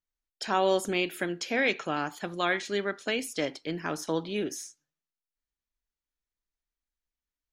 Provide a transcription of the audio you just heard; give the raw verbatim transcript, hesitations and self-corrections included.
Towels made from terry cloth have largely replaced it in household use.